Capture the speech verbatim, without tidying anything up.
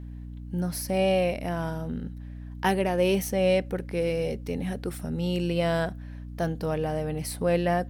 no sé, um, agradece porque tienes a tu familia, tanto a la de Venezuela